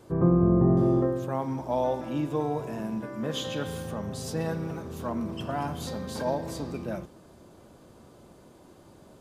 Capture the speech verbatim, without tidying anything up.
From all evil and mischief, from sin, from the crafts and assaults of the devil.